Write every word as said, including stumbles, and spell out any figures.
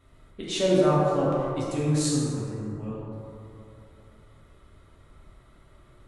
It shows our club is doing something in the world.